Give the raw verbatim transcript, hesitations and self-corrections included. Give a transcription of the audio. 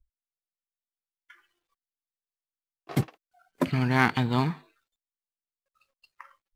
Ahora a dos.